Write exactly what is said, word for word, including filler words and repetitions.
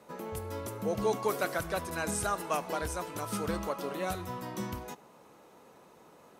Okokota katikati na zamba par exemple na forêt équatoriale